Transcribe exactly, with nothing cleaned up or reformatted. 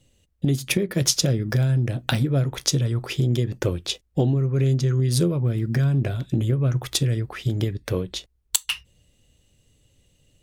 Nikicweka kya Uganda ahi barikukirayo kuhinga ebitookye. Omuri burengero bw'izooba bwa Uganda niyo barikukirayo kuhinga ebitookye.